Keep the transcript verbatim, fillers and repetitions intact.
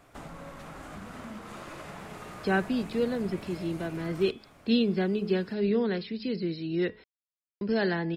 Jabi Julam Zakijin by Mazi, Dean Zamni Jaka Yon La Shuchi Zuyu, Pelani,